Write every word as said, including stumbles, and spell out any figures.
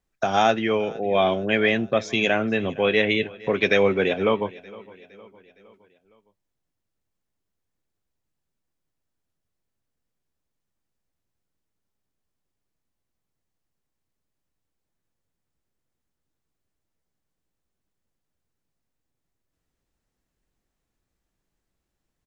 estadio o a un evento así grande, no podrías ir porque te volverías loco.